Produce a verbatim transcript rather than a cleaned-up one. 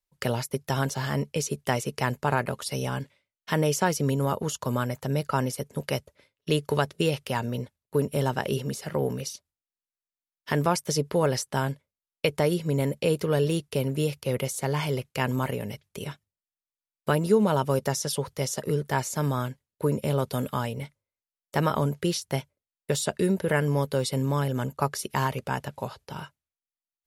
Kelasti tahansa hän esittäisikään paradoksejaan, hän ei saisi minua uskomaan, että mekaaniset nuket liikkuvat viehkeämmin kuin elävä ihmisruumis. Hän vastasi puolestaan, että ihminen ei tule liikkeen viehkeydessä lähellekään marionettia. Vain Jumala voi tässä suhteessa yltää samaan kuin eloton aine. Tämä on piste, jossa ympyrän muotoisen maailman kaksi ääripäätä kohtaa.